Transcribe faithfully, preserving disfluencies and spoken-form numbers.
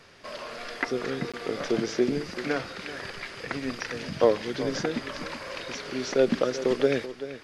Is that right? Oh, to the singers? No, he didn't say it. Oh, what did he say? That's what he said last all day.